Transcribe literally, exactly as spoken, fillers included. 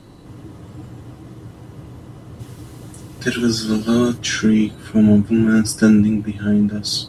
There was a loud shriek from a woman standing behind us.